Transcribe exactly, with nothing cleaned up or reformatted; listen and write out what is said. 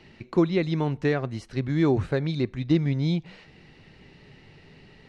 Les colis alimentaires distribués aux familles les plus démunies